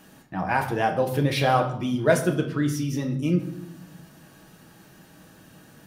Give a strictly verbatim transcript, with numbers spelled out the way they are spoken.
Now, after that, they'll finish out the rest of the preseason in